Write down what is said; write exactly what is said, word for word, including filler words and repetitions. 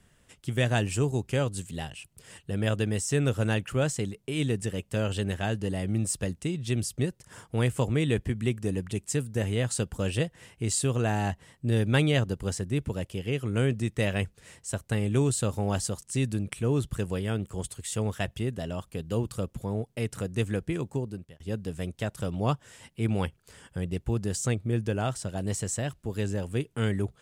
qui verra le jour au cœur du village. Le maire de Messine, Ronald Cross, et le directeur général de la municipalité, Jim Smith, ont informé le public de l'objectif derrière ce projet et sur la manière de procéder pour acquérir l'un des terrains. Certains lots seront assortis d'une clause prévoyant une construction rapide, alors que d'autres pourront être développés au cours d'une période de vingt-quatre mois et moins. Un dépôt de cinq mille dollars sera nécessaire pour réserver un lot.